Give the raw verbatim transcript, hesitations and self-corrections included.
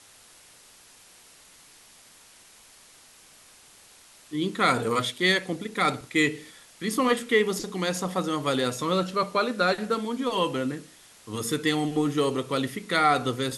Sim, cara, eu acho que é complicado, porque principalmente porque aí você começa a fazer uma avaliação relativa à qualidade da mão de obra, né? Você tem uma mão de obra qualificada versus